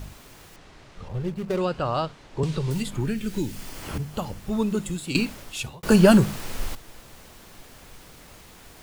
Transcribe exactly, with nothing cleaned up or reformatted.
College తర్వాత కొంతమంది స్టూడెంట్లకు ఎంత అప్పు ఉందో చూసి షాక్ అయ్యాను.